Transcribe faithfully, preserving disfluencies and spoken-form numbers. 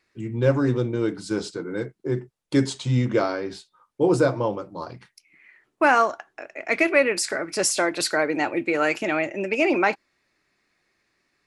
you never even knew existed, and it, it gets to you guys. What was that moment like? Well, a good way to describe, to start describing that would be like, you know, in the beginning, Mike